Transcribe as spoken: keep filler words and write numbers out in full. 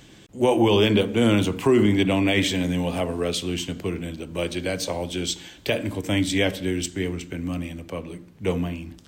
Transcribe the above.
What we'll end up doing is approving the donation, and then we'll have a resolution to put it into the budget. That's all just technical things you have to do to be able to spend money in the public domain.